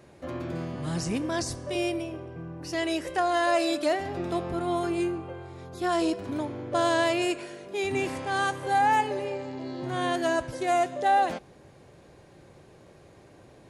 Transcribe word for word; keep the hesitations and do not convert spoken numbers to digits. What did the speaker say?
Μαζί μας πίνει, ξενυχτάει και το πρωί για ύπνο πάει, η νύχτα θέλει να αγαπιέται.